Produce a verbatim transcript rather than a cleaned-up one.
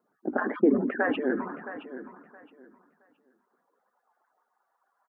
about hidden treasure.